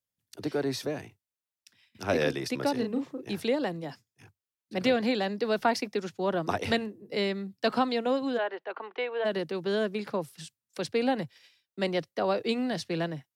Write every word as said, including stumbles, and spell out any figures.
Og det gør det i Sverige, har det, jeg læst det mig til. Det gør det nu ja. i flere lande, ja. ja. Men det var en helt anden. Det var faktisk ikke det, du spurgte om. Nej. Men øhm, der kom jo noget ud af det. Der kom det ud af det. Det var bedre vilkår for, for spillerne. Men ja, der var jo ingen af spillerne,